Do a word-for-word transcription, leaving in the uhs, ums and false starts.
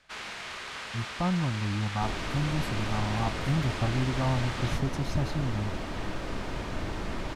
一般論で言えば、援助する側は援助される側の屈折した心理